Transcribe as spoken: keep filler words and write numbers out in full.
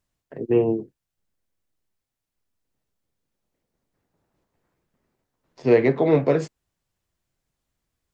Eh, se ve que es como un, pres-